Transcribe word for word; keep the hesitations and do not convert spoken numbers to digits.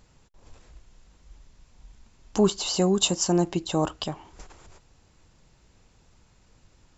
пусть все учатся на пятерки